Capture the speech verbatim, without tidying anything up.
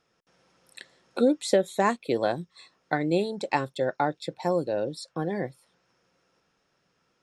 Groups of facula are named after archipelagos on Earth.